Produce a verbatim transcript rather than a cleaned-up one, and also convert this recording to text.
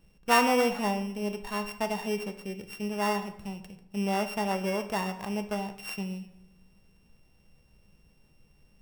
On their way home, they had to pass by the hazel tree that Cinderella had planted, and there sat our little dove on the branch singing.